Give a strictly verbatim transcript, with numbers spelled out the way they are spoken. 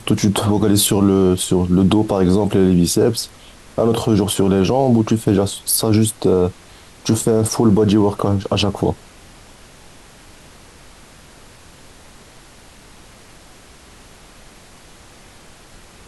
Toi, tu te focalises sur le, sur le dos, par exemple, et les biceps. Un autre jour sur les jambes, ou tu fais ja- ça juste, euh, tu fais un full body workout à chaque fois.